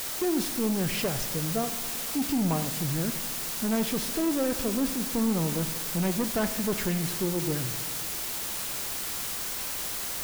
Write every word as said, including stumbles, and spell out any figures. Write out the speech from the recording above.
Here the school near Shaston, about eighteen miles from here, and I shall stay there till this is blown over and I get back to the training school again.